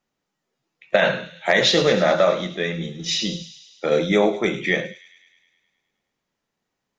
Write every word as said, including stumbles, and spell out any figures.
但还是会拿到一堆明细和优惠券